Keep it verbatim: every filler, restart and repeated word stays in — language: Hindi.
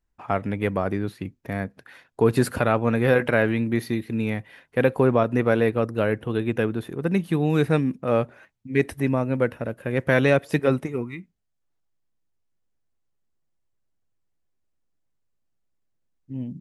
हारने के बाद ही तो सीखते हैं। कोई चीज़ खराब होने के, ड्राइविंग भी सीखनी है, कह रहे कोई बात नहीं, पहले एक आध गाड़ी ठोकेगी तभी तो सीख, पता नहीं क्यों ऐसा मिथ दिमाग में बैठा रखा है कि पहले आपसे गलती होगी। हम्म।